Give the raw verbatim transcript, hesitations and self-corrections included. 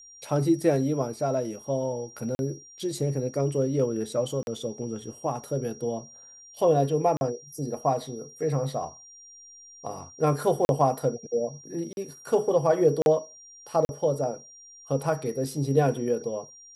长期这样以往下来以后，可能之前可能刚做业务有销售的时候，工作是话特别多，后来就慢慢自己的话是非常少啊，让客户的话特别多，一客户的话越多，他的破绽和他给的信息量就越多。